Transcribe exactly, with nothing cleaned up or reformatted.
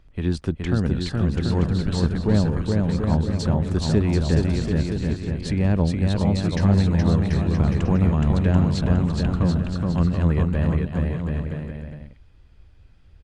It is the terminus of the Northern Pacific Railroad and calls itself the City of Death. Seattle is also charmingly located about twenty miles down the south coast on Elliott Bay.